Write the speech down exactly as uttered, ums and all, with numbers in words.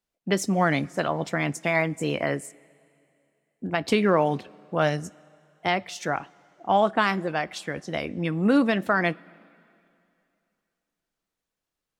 this morning, said all transparency, is my two-year-old was extra, all kinds of extra today. You know, moving furniture.